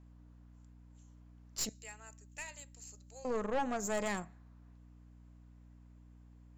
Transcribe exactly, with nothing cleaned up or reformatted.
чемпионат италии по футболу рома заря